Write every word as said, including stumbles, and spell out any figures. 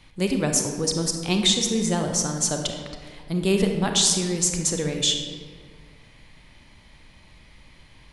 Lady Russell was most anxiously zealous on the subject, and gave it much serious consideration.